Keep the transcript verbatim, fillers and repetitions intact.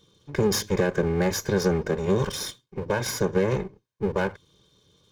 que inspirat en mestres anteriors va saber va